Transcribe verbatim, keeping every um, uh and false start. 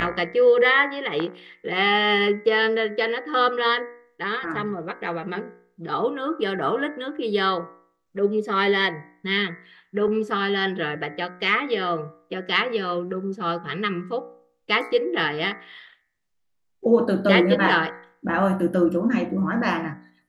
xào cà chua đó, với lại là cho, cho nó thơm lên đó. À. Xong rồi bắt đầu bà mới đổ nước vô, đổ lít nước kia vô, đun sôi lên nè, đun sôi lên rồi bà cho cá vô, cho cá vô đun sôi khoảng năm phút, cá chín rồi á. Ồ, từ từ cá chín bà. rồi bà ơi, từ từ chỗ này tôi hỏi bà nè,